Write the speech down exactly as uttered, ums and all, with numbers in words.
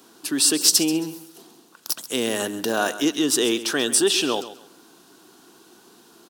through sixteen. And uh, it is a transitional